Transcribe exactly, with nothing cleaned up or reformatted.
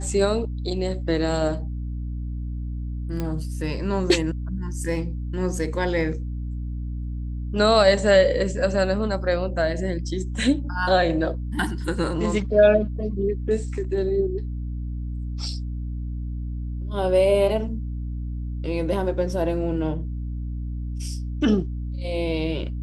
Acción inesperada. No sé, no sé, no, no sé, no sé cuál es. No, esa es, o sea, no es una pregunta, ese es el chiste. Ah, Ay, no. no, Ni no. siquiera lo entendiste, es que terrible. A ver, eh, déjame pensar en uno. Eh,